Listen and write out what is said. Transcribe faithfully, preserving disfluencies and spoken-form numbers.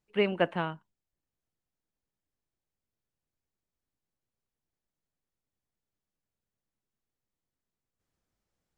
प्रेम कथा।